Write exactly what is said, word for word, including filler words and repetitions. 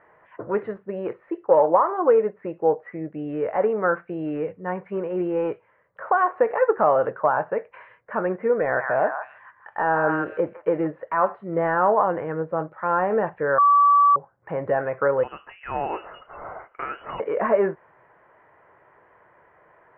which is the sequel, long-awaited sequel to the Eddie Murphy nineteen eighty-eight classic, I would call it a classic, Coming to America. Um, it it is out now on Amazon Prime after a pandemic-related. It is